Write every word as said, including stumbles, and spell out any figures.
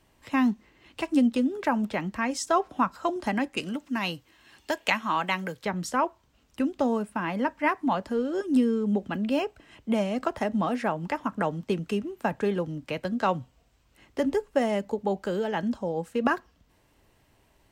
Khang, các nhân chứng trong trạng thái sốc hoặc không thể nói chuyện lúc này. Tất cả họ đang được chăm sóc. Chúng tôi phải lắp ráp mọi thứ như một mảnh ghép để có thể mở rộng các hoạt động tìm kiếm và truy lùng kẻ tấn công. Tin tức về cuộc bầu cử ở lãnh thổ phía Bắc.